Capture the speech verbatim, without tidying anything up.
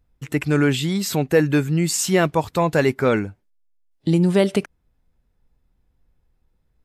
Les technologies sont-elles devenues si importantes à l'école? Les nouvelles technologies